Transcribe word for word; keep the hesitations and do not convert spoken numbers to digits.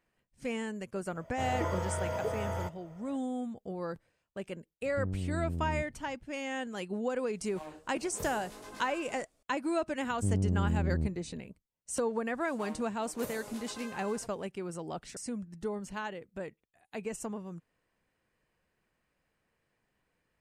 fan that goes on her bed, or just like a fan for the whole room, or like an air purifier type fan. Like, what do I do? I just, uh, I, I grew up in a house that did not have air conditioning. So whenever I went to a house with air conditioning, I always felt like it was a luxury. I assumed the dorms had it, but I guess some of them